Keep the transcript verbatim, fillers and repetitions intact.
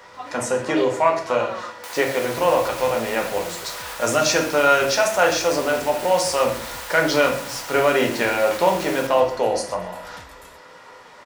констатирую факт тех электронов, которыми я пользуюсь. Значит, часто еще задают вопрос, как же приварить тонкий металл к толстому.